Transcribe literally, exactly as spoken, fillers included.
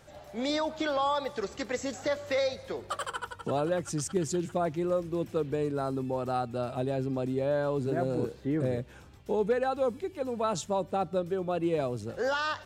Mil quilômetros que precisa ser feito. O Alex esqueceu de falar que ele andou também lá no Morada, aliás, o Marielza. Não é possível. É. Ô, vereador, por que que não vai asfaltar também o Marielza? Lá